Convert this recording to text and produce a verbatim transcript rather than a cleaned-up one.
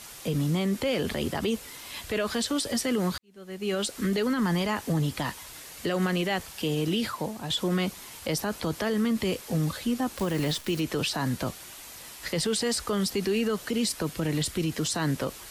eminente, el rey David. Pero Jesús es el ungido de Dios de una manera única. La humanidad que el Hijo asume está totalmente ungida por el Espíritu Santo. Jesús es constituido Cristo por el Espíritu Santo.